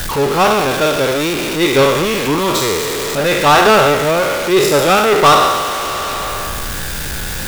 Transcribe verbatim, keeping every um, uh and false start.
ખોખાની નકલ કરવી એ ગંભીર ગુનો છે અને કાયદા હેઠળ એ સજાને પાત્ર